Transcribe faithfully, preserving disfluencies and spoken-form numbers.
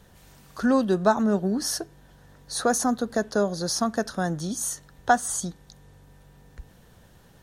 Clos de Barmerousse, soixante-quatorze, cent quatre-vingt-dix Passy